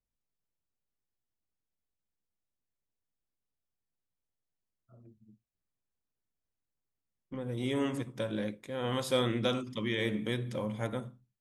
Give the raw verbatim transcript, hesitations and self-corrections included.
بلاقيهم في التلاجة يعني، مثلا ده الطبيعي، البيض أول حاجة.